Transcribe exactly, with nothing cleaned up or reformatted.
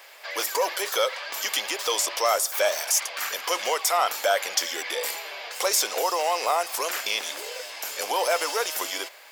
With Bro Pickup, you can get those supplies fast and put more time back into your day. Place an order online from anywhere, and we'll have it ready for you to